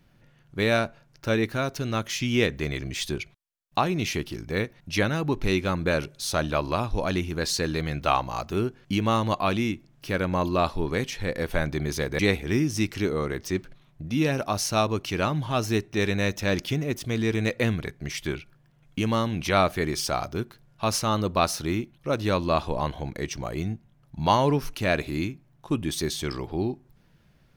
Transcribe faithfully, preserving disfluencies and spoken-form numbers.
veya Tarikat-ı Nakşiye denilmiştir. Aynı şekilde Cenab-ı Peygamber sallallahu aleyhi ve sellemin damadı İmam-ı Ali keremallahu veçhe Efendimiz'e de cehri zikri öğretip diğer ashab-ı kiram hazretlerine telkin etmelerini emretmiştir. İmam Cafer-i Sadık, Hasan-ı Basri radıyallahu anhum ecmaîn, Ma'ruf Kerhi, Kuddise sirruhu,